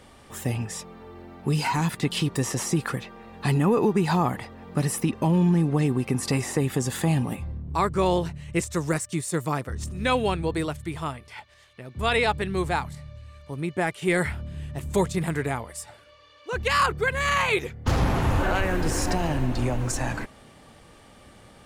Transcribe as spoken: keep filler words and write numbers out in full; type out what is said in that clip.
Things. We have to keep this a secret. I know it will be hard, but it's the only way we can stay safe as a family. Our goal is to rescue survivors. No one will be left behind. Now buddy up and move out. We'll meet back here at fourteen hundred hours. Look out! Grenade! I understand, young Zachary.